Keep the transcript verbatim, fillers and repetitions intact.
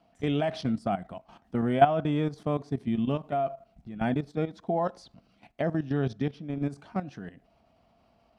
election cycle. The reality is, folks, if you look up United States courts, every jurisdiction in this country